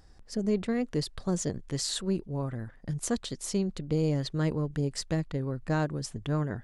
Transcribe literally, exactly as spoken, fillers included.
So they drank this pleasant, this sweet water, and such it seemed to be as might well be expected where God was the donor.